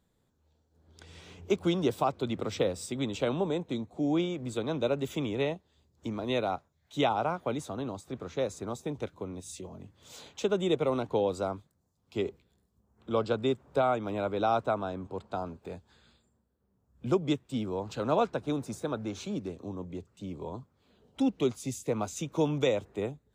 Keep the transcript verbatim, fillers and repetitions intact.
E quindi è fatto di processi, quindi c'è un momento in cui bisogna andare a definire in maniera chiara quali sono i nostri processi, le nostre interconnessioni. C'è da dire però una cosa, che l'ho già detta in maniera velata ma è importante. L'obiettivo, cioè una volta che un sistema decide un obiettivo, tutto il sistema si converte